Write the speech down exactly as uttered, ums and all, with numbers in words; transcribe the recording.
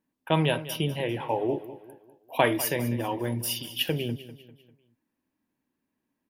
今日天氣好，葵盛游泳池出面